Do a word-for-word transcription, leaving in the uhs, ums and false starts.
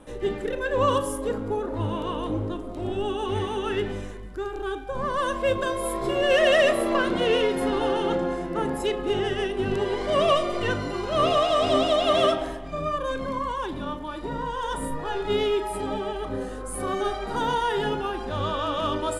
И кремлевских курантов бой, в городах и донских станицах, а тебе не умолкнет мрак. Дорогая моя столица, золотая моя Москва.